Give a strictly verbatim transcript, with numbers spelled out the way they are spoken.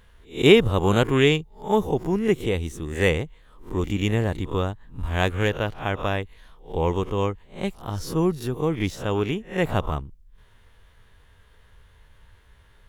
এই ভাবনাটোৰেই মই সপোন দেখি আহিছোঁ যে প্ৰতিদিনে ৰাতিপুৱা ভাড়াঘৰ এটাত সাৰ পাই পৰ্বতৰ এক আশ্চৰ্যকৰ দৃশ্যাৱলী দেখা পাম।